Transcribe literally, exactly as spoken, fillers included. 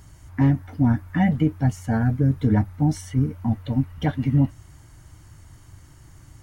Un point indépassable de la pensée en tant qu'argument.